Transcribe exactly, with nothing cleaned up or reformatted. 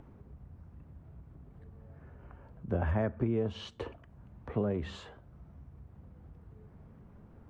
The happiest place.